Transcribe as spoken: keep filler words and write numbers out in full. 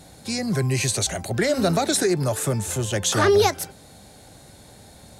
gehen. Wenn nicht, ist das kein Problem. Dann wartest du eben noch fünf, sechs Jahre. Komm jetzt!